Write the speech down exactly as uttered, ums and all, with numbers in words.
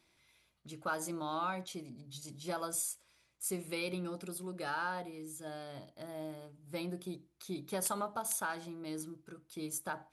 de quase morte, de, de elas se verem em outros lugares, é, é, vendo que, que, que é só uma passagem mesmo para o que está